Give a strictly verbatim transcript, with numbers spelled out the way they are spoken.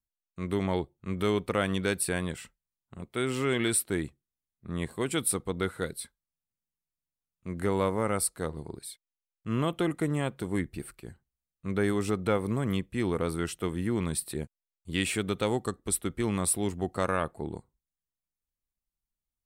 Думал, до утра не дотянешь. А ты жилистый. Не хочется подыхать?» Голова раскалывалась. Но только не от выпивки. Да и уже давно не пил, разве что в юности, еще до того, как поступил на службу к оракулу.